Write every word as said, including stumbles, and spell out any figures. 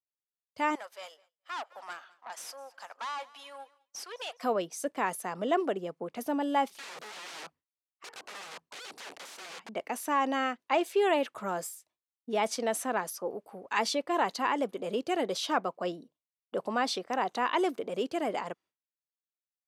ta Nobel, ha kuma masu karɓa biyu su ne kawai suka samu lambar yabo ta zaman lafiya. Da ƙasa na I F Red Cross ya ci nasara sau uku a shekara ta alif da ɗari tara da sha bakwai da kuma shekara ta alif da ɗari tara da arba'in.